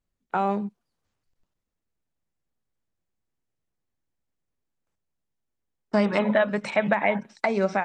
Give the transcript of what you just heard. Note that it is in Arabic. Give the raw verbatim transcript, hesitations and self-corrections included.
اه. طيب انت بتحب عادي؟ ايوه